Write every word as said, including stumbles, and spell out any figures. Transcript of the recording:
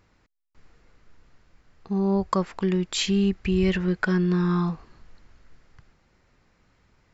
окко включи первый канал